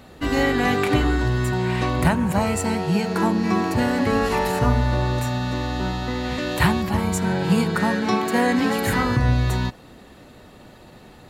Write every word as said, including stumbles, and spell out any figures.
Dann weiß er, hier kommt er nicht fort. Dann weiß er, hier kommt er nicht fort.